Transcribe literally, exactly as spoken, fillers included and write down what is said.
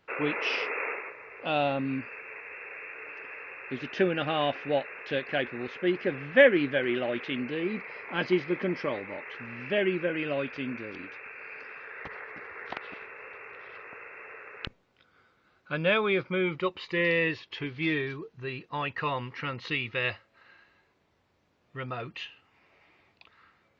which um, is a two and a half watt uh, capable speaker. Very, very light indeed, as is the control box. Very, very light indeed. And now we have moved upstairs to view the ICOM transceiver remote.